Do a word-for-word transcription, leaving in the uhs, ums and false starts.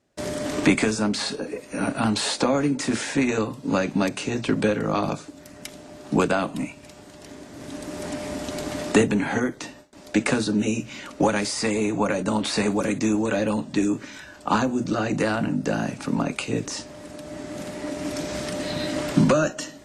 Because I'm, I'm starting to feel like my kids are better off without me. They've been hurt because of me, what I say, what I don't say, what I do, what I don't do. I would lie down and die for my kids. But